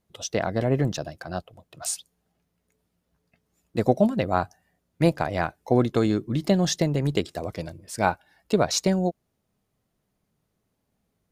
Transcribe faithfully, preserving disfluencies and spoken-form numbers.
として挙げられるんじゃないかなと思っています。で、ここまではメーカーや小売という売り手の視点で見てきたわけなんですが、では視点を